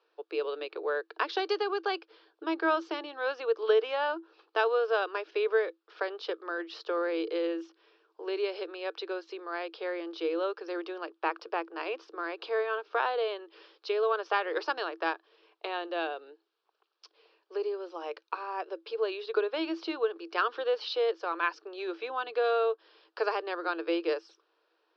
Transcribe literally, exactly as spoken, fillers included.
will be able to make it work. Actually, I did that with, like, my girls, Sandy and Rosie, with Lydia. That was uh, my favorite friendship merge story is Lydia hit me up to go see Mariah Carey and J-Lo because they were doing, like, back-to-back nights. Mariah Carey on a Friday and J-Lo on a Saturday or something like that. And um, Lydia was like, ah, the people I usually go to Vegas to wouldn't be down for this shit, so I'm asking you if you want to go because I had never gone to Vegas.